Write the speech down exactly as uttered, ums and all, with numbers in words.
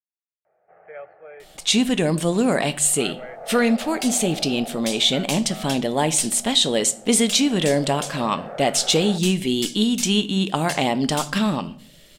Juvederm Volure X C. For important safety information and to find a licensed specialist, visit juvederm dot com. That's J U V E D E R M dot com.